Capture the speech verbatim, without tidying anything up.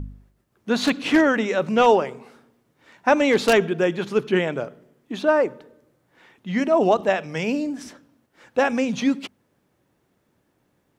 The security of knowing. How many are saved today? Just lift your hand up. You're saved. Do you know what that means? That means you